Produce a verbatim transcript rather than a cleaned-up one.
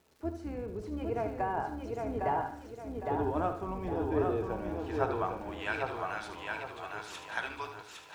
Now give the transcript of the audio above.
스포츠 무슨 얘기를 할까 싶습니다. 저도 워낙 손흥민 선수에 대해서는 기사도 많고 이야기도 많고 이야기도 많고 다른 것